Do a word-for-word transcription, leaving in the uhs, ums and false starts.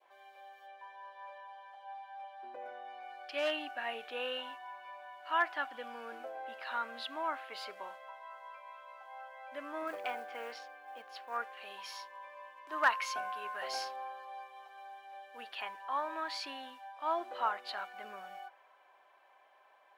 Day by day, part of the moon becomes more visible. The moon enters its fourth phase, the waxing gibbous. We can almost see all parts of the moon.